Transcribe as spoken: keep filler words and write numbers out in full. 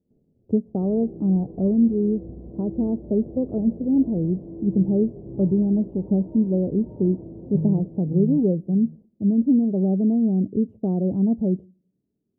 Just follow us on our O M G Podcast Facebook or Instagram page. You can post or D M us your questions there each week with the hashtag Woo Woo Wisdom, and then tune in at eleven a.m. each Friday on our page